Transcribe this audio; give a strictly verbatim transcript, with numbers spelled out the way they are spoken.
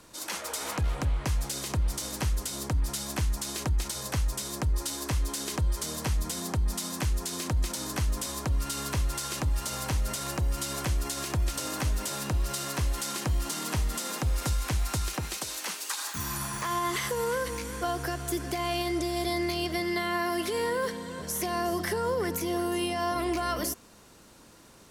Woke up today and didn't even know you. So cool, we're too young, but we're